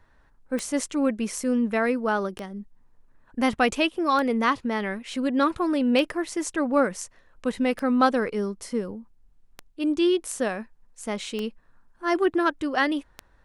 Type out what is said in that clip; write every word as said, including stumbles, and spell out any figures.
her sister would be soon very well again. That by taking on in that manner she would not only make her sister worse, but make her mother ill too. "Indeed, sir," says she, "I would not do anything